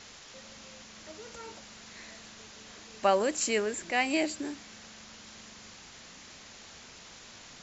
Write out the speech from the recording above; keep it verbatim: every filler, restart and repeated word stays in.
получилось конечно